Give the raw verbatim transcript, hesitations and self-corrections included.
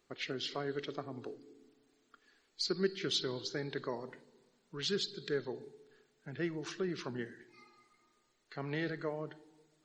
but shows favour to the humble. Submit yourselves then to God. Resist the devil, and he will flee from you. Come near to God,